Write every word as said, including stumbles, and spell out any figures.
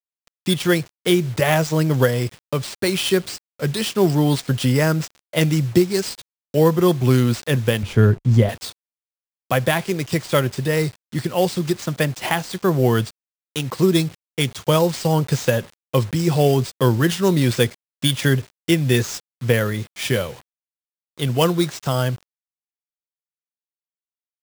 featuring a dazzling array of spaceships, additional rules for G Ms, and the biggest Orbital Blues adventure yet. By backing the Kickstarter today, you can also get some fantastic rewards, including a twelve song cassette of Behold's original music featured in this very show. In one week's time,